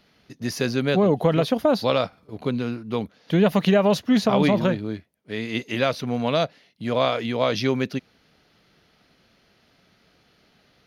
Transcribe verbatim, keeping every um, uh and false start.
des seize mètres. Oui, au coin de la surface. Voilà. Au coin de, donc... Tu veux dire qu'il faut qu'il avance plus avant ah, oui, de centrer. Oui, oui. Et, et, et là, à ce moment-là, il y aura, il y aura géométrie.